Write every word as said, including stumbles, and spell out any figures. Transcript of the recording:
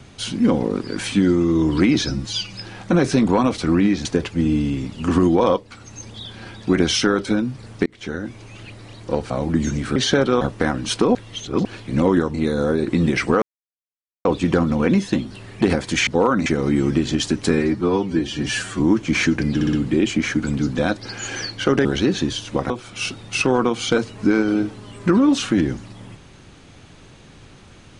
You know, a few reasons. And I think one of the reasons that we grew up with a certain picture of how the universe is set up. Our parents told us, you know, you're here in this world, you don't know anything. They have to born and show you, this is the table, this is food, you shouldn't do this, you shouldn't do that. So this is what sort of set the, the rules for you.